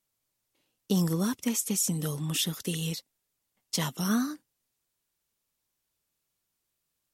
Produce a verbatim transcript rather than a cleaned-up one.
İnqilab dəstəsində olmuşuq deyir. Cavan